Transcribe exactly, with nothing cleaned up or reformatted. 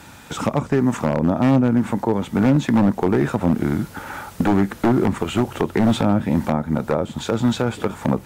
Geachte heer mevrouw, naar aanleiding van correspondentie met een collega van u, doe ik u een verzoek tot inzage in pagina duizend zesenzestig van het